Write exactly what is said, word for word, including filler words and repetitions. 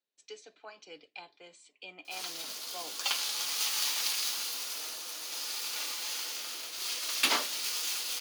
Disappointed at this inanimate bulk.